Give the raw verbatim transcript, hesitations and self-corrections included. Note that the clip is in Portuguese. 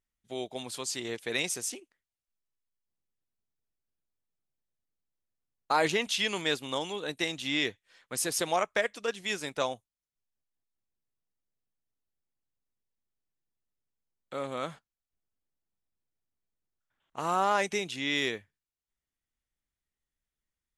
Tipo, como se fosse referência, assim? Argentino mesmo, não no... entendi. Mas você, você mora perto da divisa, então. Aham. Ah, entendi.